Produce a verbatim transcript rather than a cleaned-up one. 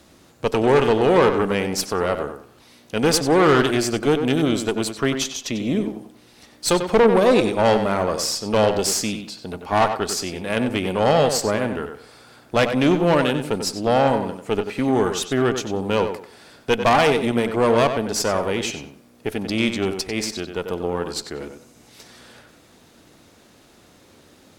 But the word of the Lord remains forever. And this word is the good news that was preached to you. So put away all malice and all deceit and hypocrisy and envy and all slander. Like newborn infants, long for the pure spiritual milk, that by it you may grow up into salvation, if indeed you have tasted that the Lord is good.